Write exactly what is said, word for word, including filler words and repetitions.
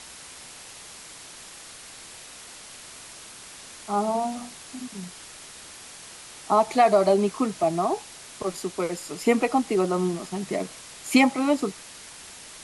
Ah, ah, claro, ahora es mi culpa, ¿no? Por supuesto. Siempre contigo es lo mismo, Santiago. Siempre resulta.